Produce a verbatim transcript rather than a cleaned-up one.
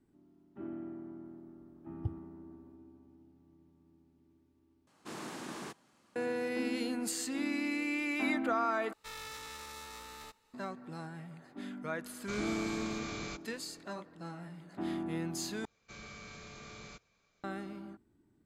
See right outline, right through this outline into